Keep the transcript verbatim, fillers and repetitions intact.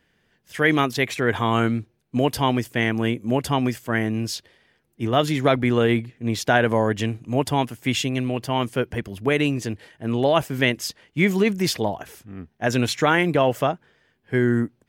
three months extra at home, more time with family, more time with friends. He loves his rugby league and his state of origin, more time for fishing and more time for people's weddings and, and life events. You've lived this life mm. as an Australian golfer who